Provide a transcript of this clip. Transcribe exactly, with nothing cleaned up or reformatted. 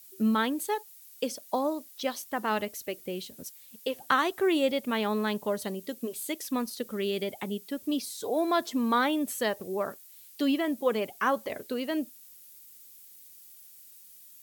mindset is all just about expectations. If I created my online course and it took me six months to create it, and it took me so much mindset work to even put it out there, to even